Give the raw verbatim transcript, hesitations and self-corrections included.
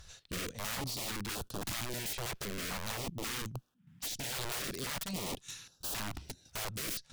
you know, ads and uh, companion shopping, and I believe small and irritated. So uh, this